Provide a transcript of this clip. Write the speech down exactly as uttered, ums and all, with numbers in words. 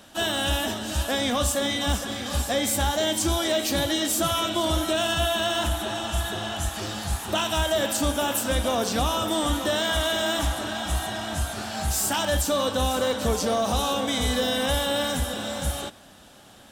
ای حسین ای سر توی کلیسا مونده، بغل تو قطرگاه جا مونده، سر تو داره کجاها میره.